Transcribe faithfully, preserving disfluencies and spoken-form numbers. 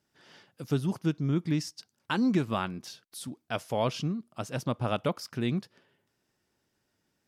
versucht wird, möglichst angewandt zu erforschen, was erstmal paradox klingt.